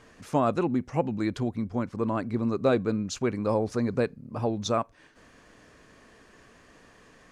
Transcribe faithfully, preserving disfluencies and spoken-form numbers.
fire. That'll be probably a talking point for the night, given that they've been sweating the whole thing, if that holds up.